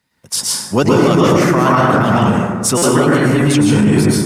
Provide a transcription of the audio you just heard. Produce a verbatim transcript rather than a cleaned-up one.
Whether you love crime or comedy, celebrity interviews or news,